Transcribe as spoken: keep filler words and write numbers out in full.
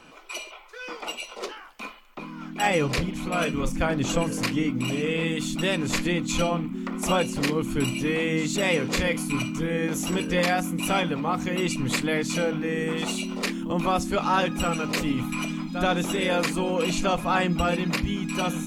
Ey, oh Beatfly, du hast keine Chance gegen mich, denn es steht schon zwei zu null für dich. Ey, oh checkst du das? Mit der ersten Zeile mache ich mich lächerlich. Und was für alternativ? Das ist eher so, ich lauf ein bei dem Beat, das ist